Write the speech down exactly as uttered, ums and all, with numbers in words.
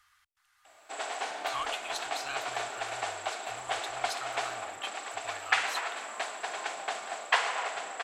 Can't you just observe men and animals in order to understand the language? The boy answered.